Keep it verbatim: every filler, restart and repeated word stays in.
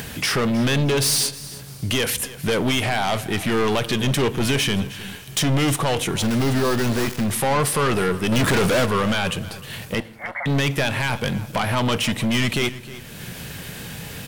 tremendous gift that we have, if you're elected into a position, to move cultures and to move your organization far further than you could have ever imagined. And you can make that happen by how much you communicate,